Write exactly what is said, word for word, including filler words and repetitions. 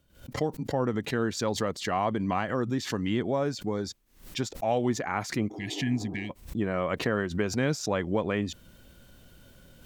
important part of a carrier sales rep's job, in my, or at least for me it was, was just always asking questions about, you know, a carrier's business, like what lanes